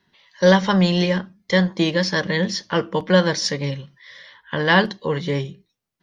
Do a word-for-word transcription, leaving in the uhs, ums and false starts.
La família té antigues arrels al poble d'Arsèguel, a l'Alt Urgell.